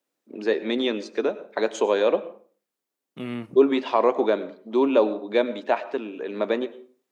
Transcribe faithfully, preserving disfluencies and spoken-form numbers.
زي مينيونز كده، حاجات صغيره، امم دول بيتحركوا جنبي. دول لو جنبي تحت ال- المباني